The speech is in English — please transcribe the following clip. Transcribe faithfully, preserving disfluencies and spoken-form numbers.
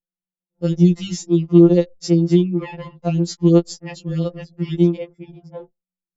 The duties included changing wear and times clothes as well as bathing and feeding them.